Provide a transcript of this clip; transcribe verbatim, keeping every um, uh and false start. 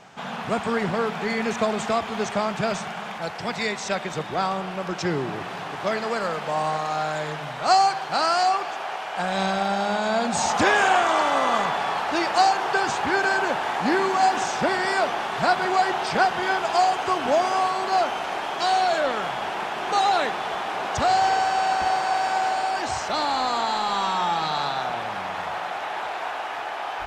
Referee Herb Dean has called a stop to this contest at twenty-eight seconds of round number two, declaring the winner by knockout and still the undisputed U F C heavyweight champion of the world, Iron Mike Tyson.